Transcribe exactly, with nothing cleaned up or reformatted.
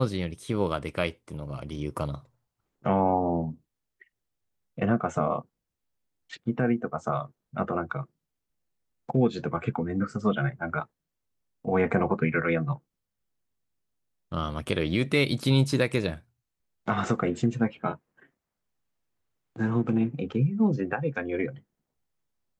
個人より規模がでかいっていうのが理由かな。ああ。え、なんかさ、しきたりとかさ、あとなんか、工事とか結構めんどくさそうじゃない？なんか、公のこといろいろやんの。ああ、まあけど言うていちにちだけじゃん。ああ、そっか、一日だけか。なるほどね。え、芸能人誰かによるよね。